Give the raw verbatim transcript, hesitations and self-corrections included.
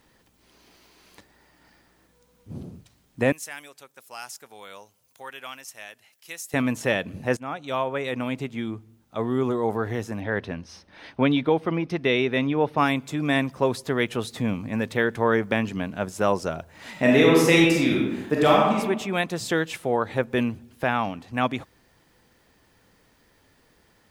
Then Samuel took the flask of oil, poured it on his head, kissed him, and said, "Has not Yahweh anointed you a ruler over his inheritance? When you go from me today, then you will find two men close to Rachel's tomb in the territory of Benjamin of Zelzah. And they will say to you, the donkeys which you went to search for have been found. Now behold,